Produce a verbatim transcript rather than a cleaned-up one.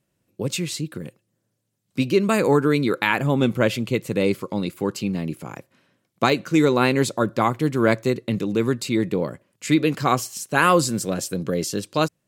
What's your secret? Begin by ordering your at-home impression kit today for only fourteen ninety-five. Byte Clear aligners are doctor-directed and delivered to your door. Treatment costs thousands less than braces, plus